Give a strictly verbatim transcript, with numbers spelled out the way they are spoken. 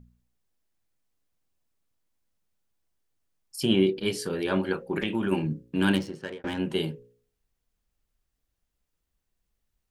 Sí, eso, digamos, los currículum no necesariamente